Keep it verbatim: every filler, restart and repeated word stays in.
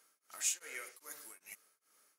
I'll show you a quick one.